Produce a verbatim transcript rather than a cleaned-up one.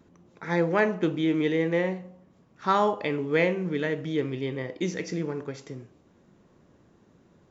I want to be a millionaire, how and when will I be a millionaire is actually one question